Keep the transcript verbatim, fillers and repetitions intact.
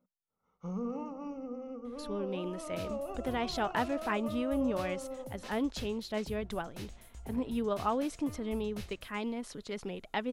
will remain the same, but that I shall ever find you and yours as unchanged as your dwelling, and that you will always consider me with the kindness which has made everything